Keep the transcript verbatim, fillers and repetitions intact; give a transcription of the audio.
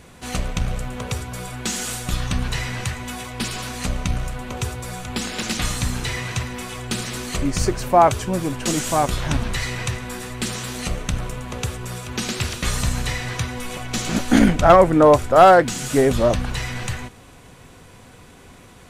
He's six five, two hundred twenty-five pounds. I don't even know if I gave up.